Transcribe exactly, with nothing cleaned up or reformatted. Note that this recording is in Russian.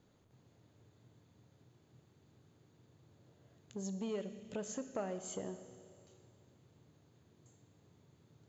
сбер просыпайся